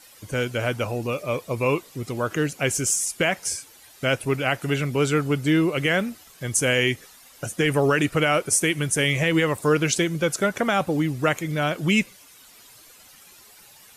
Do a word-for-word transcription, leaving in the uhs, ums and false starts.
to, that had to hold a, a vote with the workers. I suspect that's what Activision Blizzard would do again and say, they've already put out a statement saying, hey, we have a further statement that's going to come out, but we recognize, we